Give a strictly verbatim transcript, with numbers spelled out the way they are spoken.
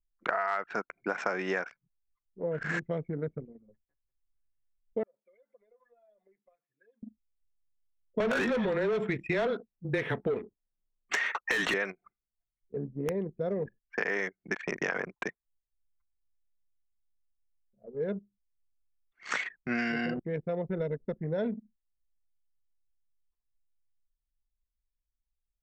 Ah, o sea, la sabías. No, es muy fácil esa, la verdad. Bueno, te voy a poner una muy fácil, ¿eh? ¿Cuál es la moneda oficial de Japón? El yen. El yen, claro. Sí, definitivamente. A ver. Mm. Creo que estamos en la recta final.